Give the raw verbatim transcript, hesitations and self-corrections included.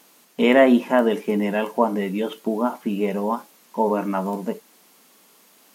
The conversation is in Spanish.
Era hija del general Juan de Dios Puga Figueroa, gobernador de